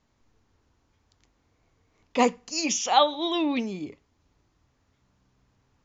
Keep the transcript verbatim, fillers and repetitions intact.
какие шалуньи